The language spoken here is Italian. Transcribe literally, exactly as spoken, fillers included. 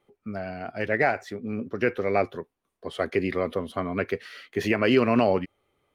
uh, ai ragazzi, un progetto tra l'altro, posso anche dirlo, tanto non è che, che si chiama Io non odio,